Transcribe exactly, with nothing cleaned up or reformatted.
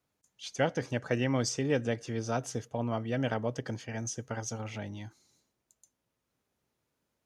В-четвертых, необходимы усилия для активизации в полном объеме работы Конференции по разоружению.